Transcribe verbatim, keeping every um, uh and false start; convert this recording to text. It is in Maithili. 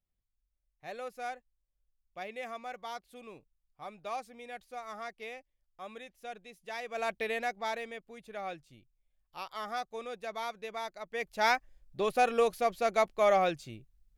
हैलो सर, पहिने हमर बात सुनू। हम दस मिनटसँ अहाँकेँ अमृतसर दिस जायवला ट्रेनक बारेमे पूछि रहल छी आ अहाँ कोनो जवाब देबाक अपेक्षा दोसर लोकसभसँ गप कऽ रहल छी।